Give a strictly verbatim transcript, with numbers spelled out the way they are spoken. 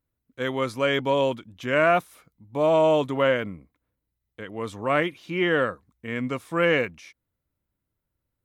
It was labeled Jeff Baldwin. It was right here in the fridge.